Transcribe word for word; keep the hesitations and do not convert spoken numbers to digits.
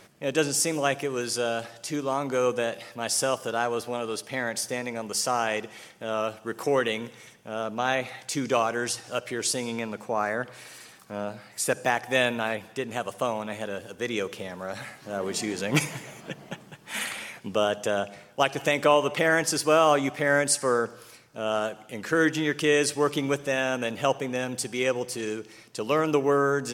You know, it doesn't seem like it was uh, too long ago that myself, that I was one of those parents standing on the side uh, recording uh, my two daughters up here singing in the choir. Uh, except back then I didn't have a phone, I had a, a video camera that I was using. But uh, I'd like to thank all the parents as well, all you parents, for uh, encouraging your kids, working with them, and helping them to be able to, to learn the words